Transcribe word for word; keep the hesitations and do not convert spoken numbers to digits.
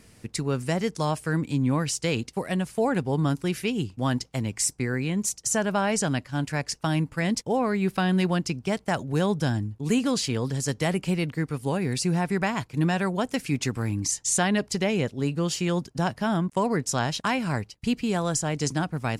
to a vetted law firm in your state for an affordable monthly fee. Want an experienced set of eyes on a contract's fine print, or you finally want to get that will done? Legal Shield has a dedicated group of lawyers who have your back, no matter what the future brings. Sign up today at LegalShield.com forward slash iHeart. P P L S I does not provide